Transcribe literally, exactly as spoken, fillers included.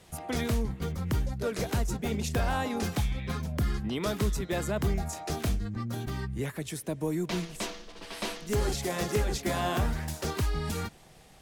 Сплю, только о тебе мечтаю, не могу тебя забыть, я хочу с тобою быть. Девочка, девочка,